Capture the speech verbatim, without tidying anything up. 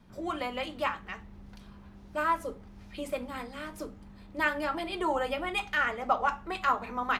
พูดเลยแล้วอีกอย่างนะล่าสุดพรีเซนต์งานล่าสุดนางยังไม่ได้ดูเลยยังไม่ได้อ่านเลยบอกว่าไม่เอาไปทำมาใหม่